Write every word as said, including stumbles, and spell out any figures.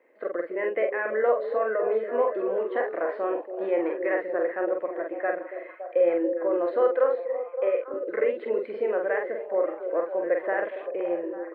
Nuestro presidente AMLO son lo mismo y mucha razón tiene. Gracias, Alejandro, por platicar eh, con nosotros. Eh, Rich, muchísimas gracias por, por conversar eh,